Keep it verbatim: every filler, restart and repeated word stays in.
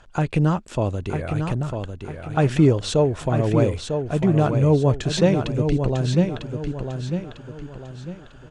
I cannot, Father dear, I cannot, I cannot. Father dear. I, I feel so far I away. So far I do not away. know what to so say to the people I meet.